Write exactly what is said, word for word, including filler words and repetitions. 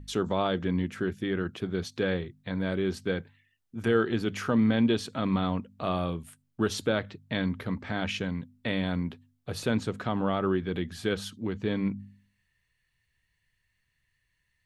survived in New Trier Theater to this day, and that is that there is a tremendous amount of respect and compassion and a sense of camaraderie that exists within